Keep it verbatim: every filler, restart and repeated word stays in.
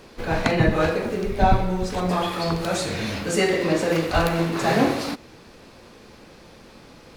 Kā energoefektivitāte būs labāka un kas tas ietekmēs arī, arī cenu.